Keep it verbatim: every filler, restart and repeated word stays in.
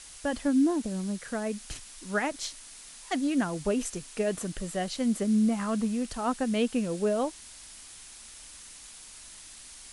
But her mother only cried, "Wretch, have you not wasted goods and possessions, and now do you talk of making a will?"